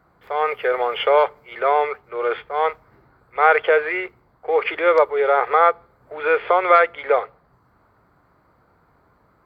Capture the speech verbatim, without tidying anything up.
سان، کرمانشاه، ایلام، لرستان، مرکزی، کوهگیلویه و بویرحمت، خوزستان و گیلان.